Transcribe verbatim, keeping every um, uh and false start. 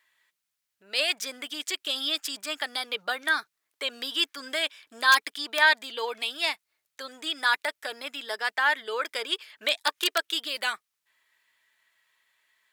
में जिंदगी च केइयें चीजें कन्नै निब्बड़नां ते मिगी तुं'दे नाटकी ब्यहार दी लोड़ नेईं ऐ। तुं'दी नाटक करने दी लगातार लोड़ करी में अक्की पक्की गेदा आं।